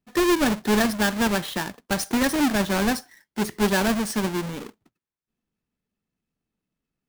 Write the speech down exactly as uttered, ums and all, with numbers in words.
Té obertures d'arc rebaixat, bastides amb rajoles disposades a sardinell.